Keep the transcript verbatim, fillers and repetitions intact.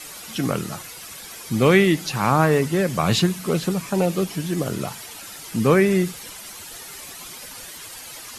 주지 말라. 너희 자아에게 마실 것을 하나도 주지 말라. 너희